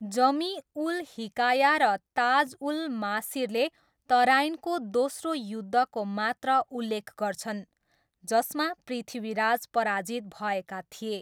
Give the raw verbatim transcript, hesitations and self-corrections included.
जमी उल हिकाया र ताज उल मासिरले तराइनको दोस्रो युद्धको मात्र उल्लेख गर्छन्, जसमा पृथ्वीराज पराजित भएका थिए।